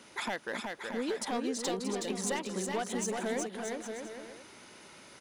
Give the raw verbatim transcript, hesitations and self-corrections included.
Parker, Parker, will you tell these gentlemen exactly what has occurred?